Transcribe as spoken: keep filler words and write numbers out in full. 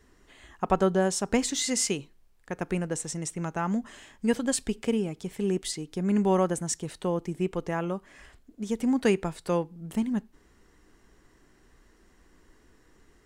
Απαντώντας «απέσιος είσαι εσύ», καταπίνοντας τα συναισθήματά μου, νιώθοντας πικρία και θλίψη και μην μπορώντας να σκεφτώ οτιδήποτε άλλο, γιατί μου το είπα αυτό, δεν είμαι...